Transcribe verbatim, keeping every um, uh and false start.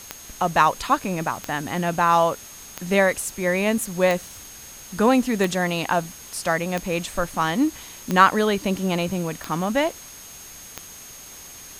about talking about them and about their experience with going through the journey of starting a page for fun, not really thinking anything would come of it.